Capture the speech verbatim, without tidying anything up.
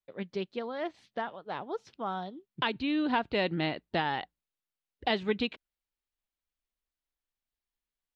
ridiculous. That was that was fun. I do have to admit that as ridiculous